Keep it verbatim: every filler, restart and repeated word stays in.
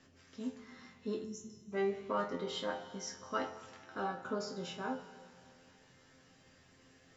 Okay, he is very far to the shark, is quite uh, close to the shark.